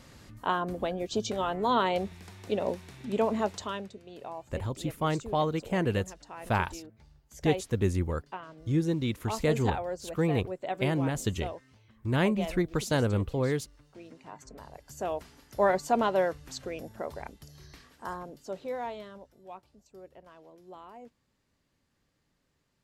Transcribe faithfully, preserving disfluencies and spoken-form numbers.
Um, when you're teaching online, you know, you don't have time to meet all fifty that helps you find quality candidates fast. Ditch the busy work. Um, Use Indeed for scheduling, screening, with the, with and messaging. So, ninety-three percent of employers Screencast-O-Matic, so or some other screen program. Um, so here I am walking through it, and I will live